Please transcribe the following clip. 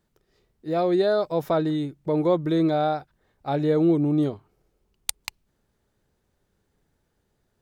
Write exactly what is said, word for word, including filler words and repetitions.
Yauye ofali kponggo blenga aliangu nunio.